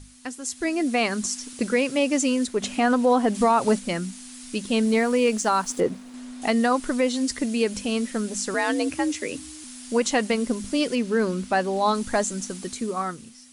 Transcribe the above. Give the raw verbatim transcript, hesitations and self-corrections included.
As the spring advanced, the great magazines which Hannibal had brought with him became nearly exhausted, and no provisions could be obtained from the surrounding country, which had been completely ruined by the long presence of the two armies.